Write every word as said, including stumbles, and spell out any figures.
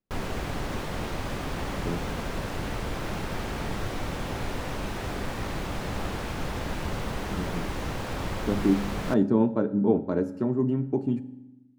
Uhum. Ok. Ah, então, pare bom, parece que é um joguinho um pouquinho